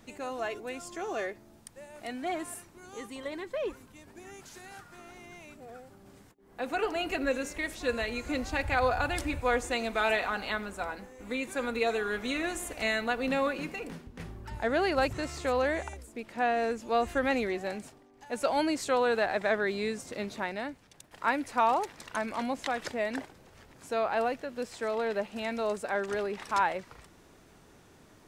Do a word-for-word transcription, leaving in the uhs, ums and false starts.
Eco Lightweight Stroller. And this is Elena Faith. I put a link in the description that you can check out what other people are saying about it on Amazon. Read some of the other reviews and let me know what you think. I really like this stroller because, well, for many reasons. It's the only stroller that I've ever used in China. I'm tall, I'm almost five ten, so I like that the stroller, the handles are really high.